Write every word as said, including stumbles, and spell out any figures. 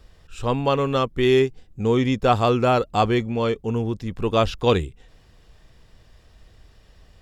সম্মাননা পেয়ে নৈঋতা হালদার আবেগময় অনুভূতি প্রকাশ করে